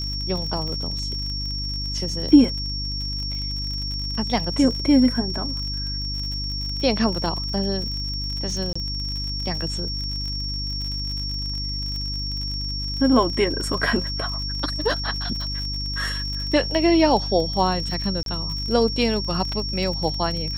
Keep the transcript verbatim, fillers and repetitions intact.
用到的东西，其实电，它是两个字，电电是看得到吗？电看不到，但是但是两个字。那漏电的时候看得到，就那个要有火花你才看得到。漏电如果它不没有火花你也看